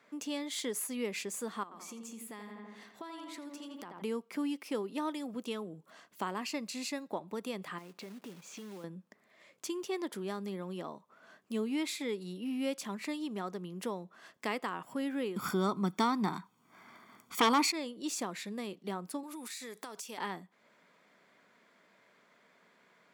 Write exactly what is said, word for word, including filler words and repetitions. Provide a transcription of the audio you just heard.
今天是四月十四号，星期三，欢迎收听 W Q E Q 一零五点五 法拉盛之声广播电台整点新闻。今天的主要内容有：纽约市已预约强生疫苗的民众改打辉瑞和 Moderna； 法拉盛一小时内两宗入室盗窃案；